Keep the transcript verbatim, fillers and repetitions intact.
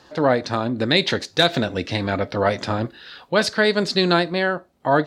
at the right time. The Matrix definitely came out at the right time. Wes Craven's New Nightmare, arguably